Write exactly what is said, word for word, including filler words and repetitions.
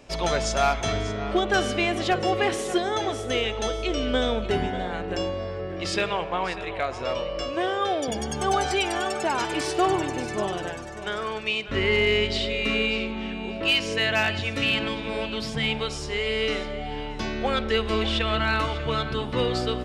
Conversar, conversar. Quantas vezes já conversamos, nego, e não deu em nada. Isso é normal entre casal. Não, não adianta, estou indo embora. Não me deixe, o que será de mim no mundo sem você? O quanto eu vou chorar, o quanto vou sofrer.